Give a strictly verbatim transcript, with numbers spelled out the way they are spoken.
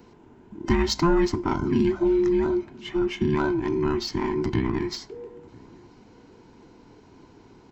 There are stories about Li Hongliang, Xiao Shiyan, and Mercer in the database.